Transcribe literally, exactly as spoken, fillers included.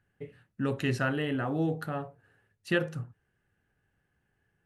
lo que sale de la boca, ¿cierto?